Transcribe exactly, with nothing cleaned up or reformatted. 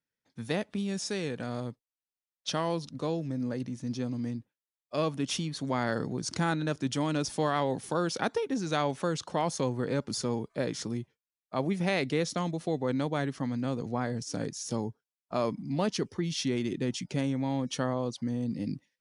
That being said, uh, Charles Goldman, ladies and gentlemen, of the Chiefs Wire, was kind enough to join us for our first, I think this is our first crossover episode, actually. Uh, we've had guests on before, but nobody from another Wire site. So uh, much appreciated that you came on, Charles, man. And